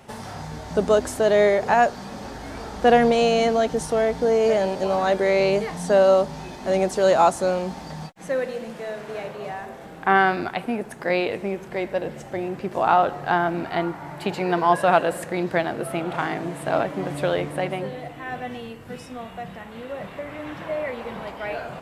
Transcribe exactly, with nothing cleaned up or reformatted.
The books that are at that are made like historically and in the library. So I think it's really awesome. So what do you think of the idea? Um, I think it's great. I think it's great that it's bringing people out um, and teaching them also how to screen print at the same time. So I think that's really exciting. Does it have any personal effect on you what they're doing today? Are you going to like write